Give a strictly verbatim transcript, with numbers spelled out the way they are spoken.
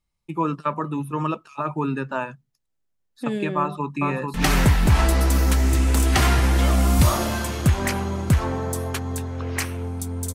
नहीं खोलता पर दूसरों मतलब ताला खोल देता है, सबके पास हम्म होती है होती है।